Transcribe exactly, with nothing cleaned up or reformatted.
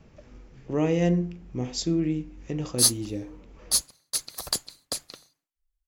Rayyan Mahsuri and Khadija.